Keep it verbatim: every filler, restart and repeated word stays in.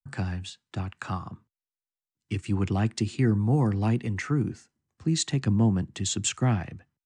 archives dot com. If you would like to hear more Light and Truth, please take a moment to subscribe.